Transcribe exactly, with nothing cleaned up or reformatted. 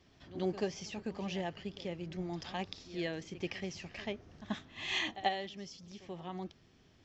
Donc euh, c'est sûr que quand j'ai appris qu'il y avait Doom Mantra qui euh, s'était créé sur Cré, euh, je me suis dit il faut vraiment